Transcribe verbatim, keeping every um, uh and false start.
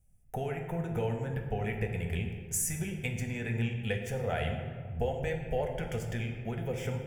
Kozhikode government പോളിടെക്നിക്കിൽ civil എഞ്ചിനീയറിംഗിൽ ലെക്ചററായും Bombay port ട്രസ്റ്റിൽ ഒരു വർഷം